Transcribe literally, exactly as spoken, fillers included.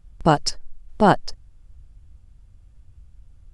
but, but.